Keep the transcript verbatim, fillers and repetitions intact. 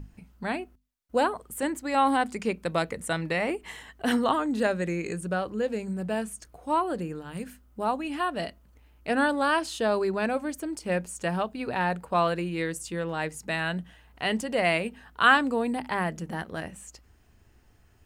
right? Well, since we all have to kick the bucket someday, longevity is about living the best quality life while we have it. In our last show, we went over some tips to help you add quality years to your lifespan, and today, I'm going to add to that list.